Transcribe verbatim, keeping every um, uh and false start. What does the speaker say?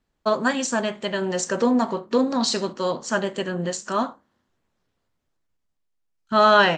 あ、何されてるんですか？どんなこ、どんなお仕事されてるんですか？はい。